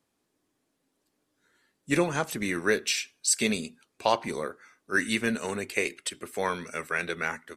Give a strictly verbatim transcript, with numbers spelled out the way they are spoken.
You don't have to be rich, skinny, popular, or even own a cape to perform a random act of